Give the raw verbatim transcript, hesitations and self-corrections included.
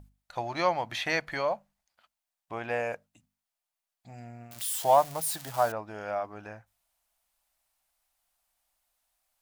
Kavuruyor mu? Bir şey yapıyor. Böyle hmm, soğan nasıl bir hal alıyor ya böyle?